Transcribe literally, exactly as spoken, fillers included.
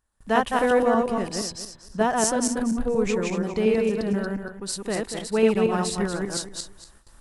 That farewell kiss, that sudden composure when the day of the dinner was fixed, weighed on my spirits.